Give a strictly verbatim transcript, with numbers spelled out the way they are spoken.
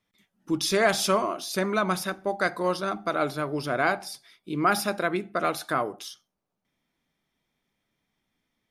Potser açò sembla massa poca cosa per als agosarats i massa atrevit per als cauts.